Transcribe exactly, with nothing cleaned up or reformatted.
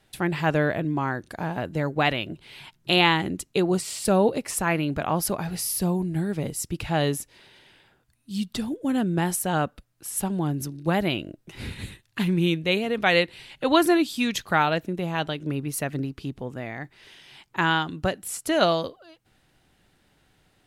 friend Heather and Mark, uh, their wedding. And it was so exciting, but also I was so nervous because you don't want to mess up someone's wedding. I mean, they had invited, it wasn't a huge crowd. I think they had like maybe seventy people there. Um, but still,